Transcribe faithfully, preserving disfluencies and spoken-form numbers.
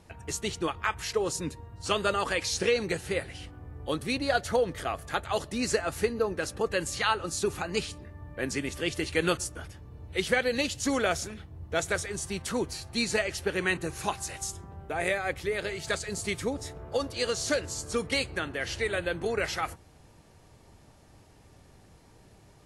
ist nicht nur abstoßend, sondern auch extrem gefährlich. Und wie die Atomkraft hat auch diese Erfindung das Potenzial, uns zu vernichten, wenn sie nicht richtig genutzt wird. Ich werde nicht zulassen, dass das Institut diese Experimente fortsetzt. Daher erkläre ich das Institut und ihre Synths zu Gegnern der stillenden Bruderschaft.